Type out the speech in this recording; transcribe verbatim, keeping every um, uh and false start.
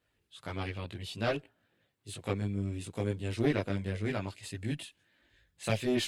Ils sont quand même arrivés en demi-finale. Ils ont quand même, ils ont quand même bien joué. Il a quand même bien joué. Il a marqué ses buts. Ça fait,